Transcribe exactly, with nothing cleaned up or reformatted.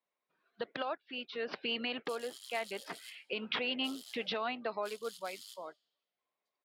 The plot features female police cadets in training to join the Hollywood Vice Squad.